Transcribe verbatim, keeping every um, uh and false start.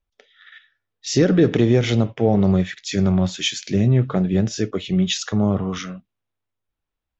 Сербия привержена полному и эффективному осуществлению Конвенции по химическому оружию.